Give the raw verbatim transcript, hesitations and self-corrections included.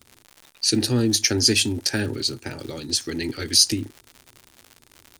Sometimes transition towers are power lines running over steep.